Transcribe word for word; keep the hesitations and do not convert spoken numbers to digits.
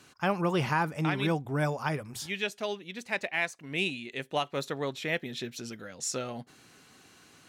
I don't really have any I mean, real Grail items. You just told you just had to ask me if Blockbuster World Championships is a Grail, so